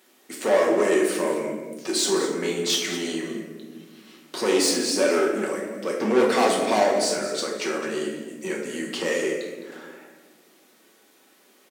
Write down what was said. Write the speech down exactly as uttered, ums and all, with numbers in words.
far away from the sort of mainstream places that are, you know, like, like the more cosmopolitan centers like Germany, you know, the U K.